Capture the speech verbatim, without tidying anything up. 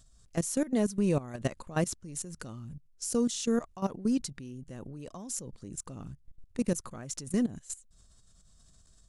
As certain as we are that Christ pleases God, so sure ought we to be that we also please God, because Christ is in us.